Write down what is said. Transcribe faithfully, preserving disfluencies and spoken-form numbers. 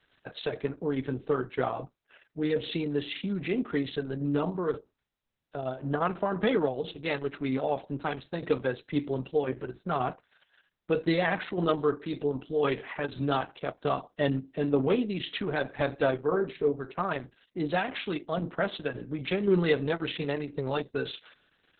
that second or even third job. We have seen this huge increase in the number of uh, non-farm payrolls, again, which we oftentimes think of as people employed, but it's not. But the actual number of people employed has not kept up. And, and the way these two have, have diverged over time is actually unprecedented. We genuinely have never seen anything like this.